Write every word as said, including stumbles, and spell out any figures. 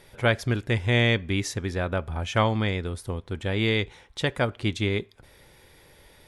tracks मिलते हैं बीस से भी ज़्यादा भाषाओं में दोस्तों, तो जाइए चेकआउट कीजिए